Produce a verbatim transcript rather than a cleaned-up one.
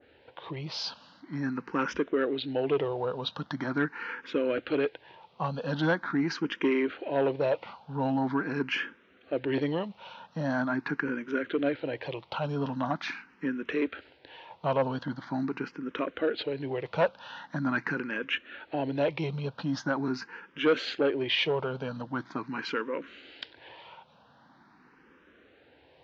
crease in the plastic where it was molded or where it was put together. So I put it on the edge of that crease, which gave all of that rollover edge a breathing room. And I took an X-Acto knife and I cut a tiny little notch in the tape, not all the way through the foam, but just in the top part, so I knew where to cut, and then I cut an edge. Um, and that gave me a piece that was just slightly shorter than the width of my servo.